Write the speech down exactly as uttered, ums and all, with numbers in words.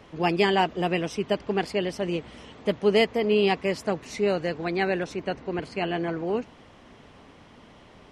guanyar la, la velocitat comercial, és a dir, de poder tenir aquesta opció de guanyar velocitat comercial en el bus.